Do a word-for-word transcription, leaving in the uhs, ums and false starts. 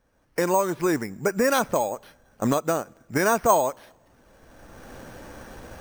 in Longest Living. But then I thought, I'm not done. Then I thought,